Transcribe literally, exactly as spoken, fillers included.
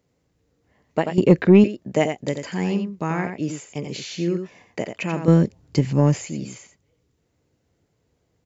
but he agreed that the time bar is an issue that troubled divorcees.